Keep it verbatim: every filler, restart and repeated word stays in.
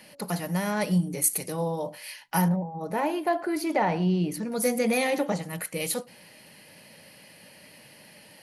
とかじゃないんですけど、あの、大学時代、それも全然恋愛とかじゃなくて、ちょっ